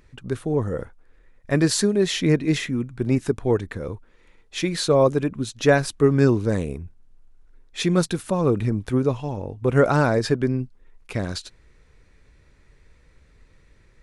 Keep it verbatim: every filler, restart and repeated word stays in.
before her, and as soon as she had issued beneath the portico, she saw that it was Jasper Milvain. She must have followed him through the hall, but her eyes had been cast